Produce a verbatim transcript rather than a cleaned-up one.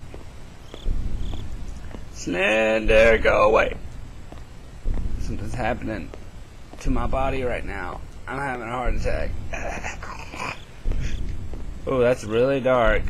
Slender, go away. Something's happening to my body right now. I'm having a heart attack. Oh, that's really dark.